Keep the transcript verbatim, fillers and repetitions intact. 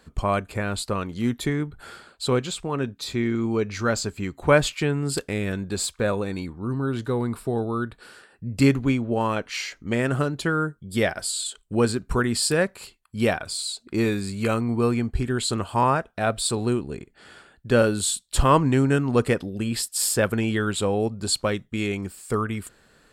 podcast on YouTube. So I just wanted to address a few questions and dispel any rumors going forward. Did we watch Manhunter? Yes. Was it pretty sick? Yes. Is young William Petersen hot? Absolutely. Does Tom Noonan look at least seventy years old despite being thirty?